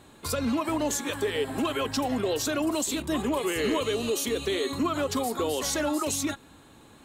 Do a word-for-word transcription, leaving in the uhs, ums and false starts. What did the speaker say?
Al nueve uno siete, nueve ocho uno, cero uno siete nueve. nueve uno siete, nueve ocho uno, cero uno siete nueve.